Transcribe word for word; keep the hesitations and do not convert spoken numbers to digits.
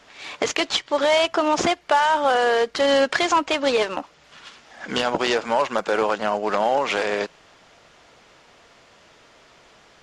Est-ce que tu pourrais commencer par euh, te présenter brièvement? Bien brièvement, je m'appelle Aurélien Rouland, j'ai